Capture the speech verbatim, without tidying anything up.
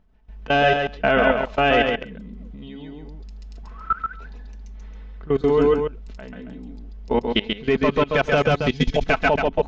State error fail. New. Close all. Ok. Vous avez besoin de faire ça, c'est juste pour faire propre.